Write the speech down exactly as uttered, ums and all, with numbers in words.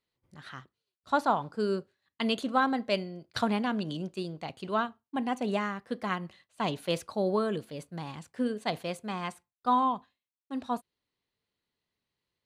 นะคะข้อสองคืออันนี้คิดว่ามันเป็นเขาแนะนำอย่างงี้จริงๆแต่คิดว่ามันน่าจะยากคือการใส่ Face Cover หรือ Face Mask คือใส่ Face Mask ก็มันพอ